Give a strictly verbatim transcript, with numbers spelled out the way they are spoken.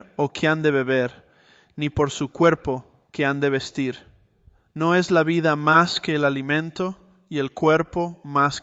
o que han de beber, ni por su cuerpo que han de vestir. ¿No es la vida más que el alimento, y el cuerpo más